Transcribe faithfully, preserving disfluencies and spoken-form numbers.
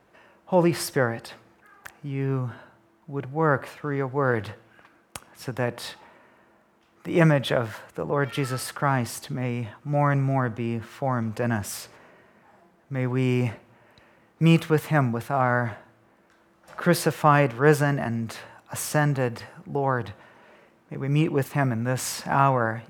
Holy Spirit, you would work through your word so that the image of the Lord Jesus Christ may more and more be formed in us. May we meet with him, with our crucified, risen, and ascended Lord. May we meet with him in this hour